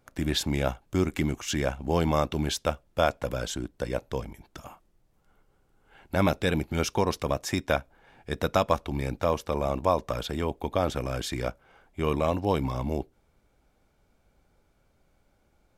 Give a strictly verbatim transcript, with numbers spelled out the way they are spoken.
aktivismia, pyrkimyksiä, voimaantumista, päättäväisyyttä ja toimintaa. Nämä termit myös korostavat sitä, että tapahtumien taustalla on valtaisa joukko kansalaisia, joilla on voimaa muuttaa.